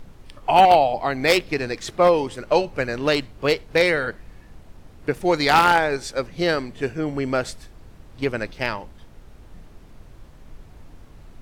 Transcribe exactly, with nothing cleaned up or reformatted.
all are naked and exposed and open and laid bare before the eyes of him to whom we must give an account.